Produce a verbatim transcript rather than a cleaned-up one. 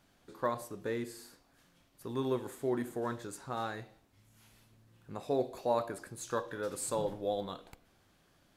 across the base. It's a little over forty-four inches high, and the whole clock is constructed out of solid walnut.